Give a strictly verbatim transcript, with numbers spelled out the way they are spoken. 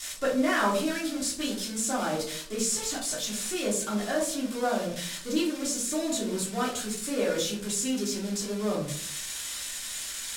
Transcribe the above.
But now, hearing him speak inside, they set up such a fierce, unearthly groan that even Missus Thornton was white with fear as she preceded him into the room.